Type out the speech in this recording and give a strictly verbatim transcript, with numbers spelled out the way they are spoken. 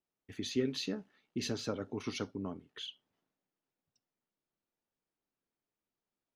eficiència i sense recursos econòmics.